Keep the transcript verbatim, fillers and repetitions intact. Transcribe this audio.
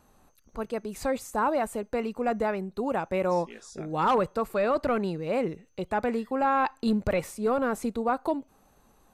Porque Pixar sabe hacer películas de aventura, pero sí, wow, esto fue otro nivel. Esta película impresiona. Si tú vas con